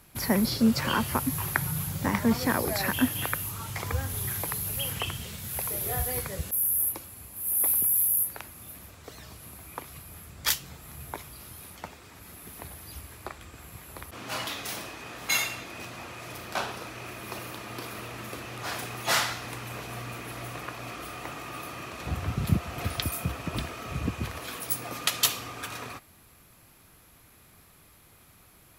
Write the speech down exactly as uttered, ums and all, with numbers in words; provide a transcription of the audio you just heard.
晨曦茶坊来喝下午茶。